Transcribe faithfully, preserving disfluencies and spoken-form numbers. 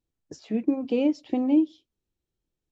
Süden gehst, finde ich.